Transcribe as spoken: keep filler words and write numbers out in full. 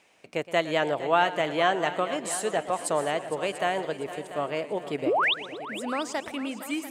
que Taliane Roy. Taliane, la Corée du Sud apporte son aide pour éteindre des feux de forêt au Québec. Dimanche après-midi,